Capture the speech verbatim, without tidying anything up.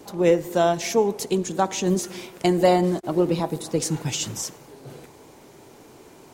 with uh, short introductions, and then we'll be happy to take some questions.